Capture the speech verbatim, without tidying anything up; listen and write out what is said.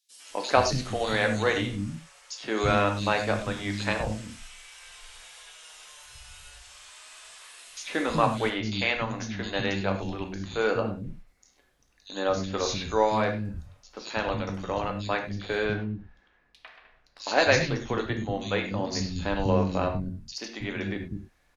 I'll cut this corner out ready to uh, make up my new panel. Trim them up where you can. I'm going to trim that edge up a little bit further. And then I'll sort of scribe the panel I'm going to put on it, make the curve. I have actually put a bit more meat on this panel of um, just to give it a bit